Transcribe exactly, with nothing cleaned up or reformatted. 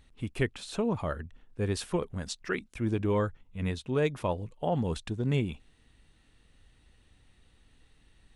He kicked so hard that his foot went straight through the door and his leg followed almost to the knee.